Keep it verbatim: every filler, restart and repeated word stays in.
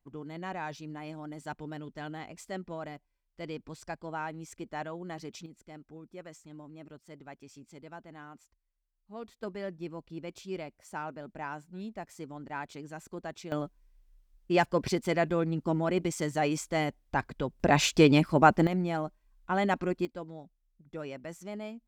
opravdu nenarážím na jeho nezapomenutelné extempore, tedy poskakování s kytarou na řečnickém pultě ve sněmovně v roce dva tisíce devatenáct. Holt to byl divoký večírek, sál byl prázdný, tak si Vondráček zaskotačil. Jako předseda dolní komory by se zajisté takto praštěně chovat neměl, ale naproti tomu, kdo je bez viny?